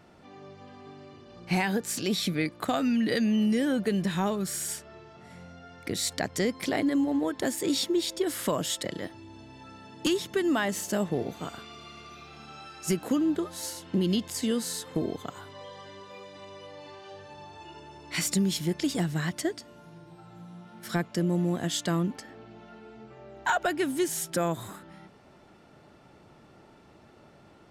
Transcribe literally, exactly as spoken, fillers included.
Herzlich willkommen im Nirgendhaus. Gestatte, kleine Momo, dass ich mich dir vorstelle. Ich bin Meister Hora. Secundus Minutius Hora. Hast du mich wirklich erwartet? Fragte Momo erstaunt. Aber gewiss doch.